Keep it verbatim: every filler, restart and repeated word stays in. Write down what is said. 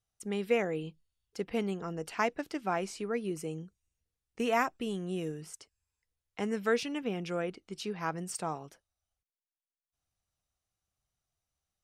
may vary depending on the type of device you are using, the app being used, and the version of Android that you have installed.